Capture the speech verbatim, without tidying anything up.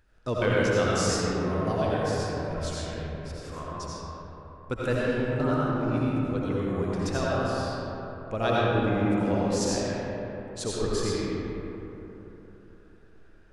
Albert has done the same for all others in Australia, said Franz. But then he will not believe what you are going to tell us. But I will believe all you say. So proceed.